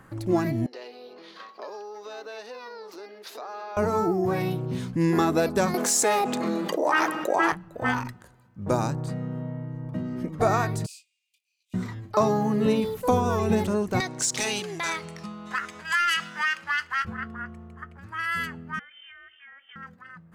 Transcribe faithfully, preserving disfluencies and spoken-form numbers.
One day, over the hills and far away, Mother Duck said, quack, quack, quack. But, but, only four little ducks came back.